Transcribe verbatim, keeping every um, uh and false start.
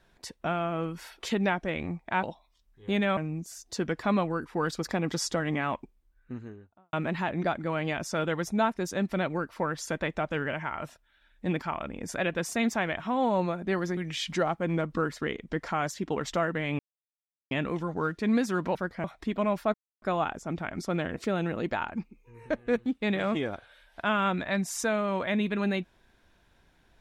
of kidnapping Apple, yeah. you know, and to become a workforce was kind of just starting out mm-hmm. um, and hadn't got going yet. So there was not this infinite workforce that they thought they were going to have in the colonies. And at the same time at home, there was a huge drop in the birth rate because people were starving and overworked and miserable. For people don't fuck a lot sometimes when they're feeling really bad, mm-hmm. you know? Yeah. Um, and so, and even when they